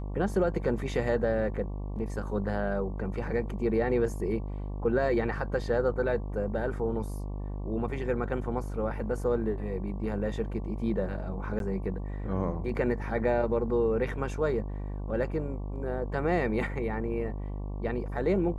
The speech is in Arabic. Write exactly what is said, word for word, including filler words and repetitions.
في نفس الوقت كان في شهادة كان نفسي اخدها، وكان في حاجات كتير يعني، بس ايه كلها يعني، حتى الشهادة طلعت بألف ونص، ومفيش غير مكان في مصر واحد بس هو اللي بيديها، اللي هي شركة ايتيدا او حاجة زي كده. اه. دي كانت حاجة برضو رخمة شوية، ولكن آه، تمام يعني يعني يعني حاليا ممكن